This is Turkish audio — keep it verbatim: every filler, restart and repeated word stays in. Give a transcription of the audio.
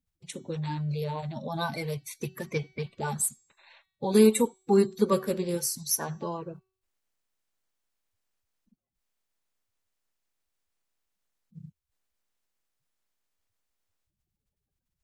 Çok önemli yani ona evet dikkat etmek lazım. Olaya çok boyutlu bakabiliyorsun sen doğru.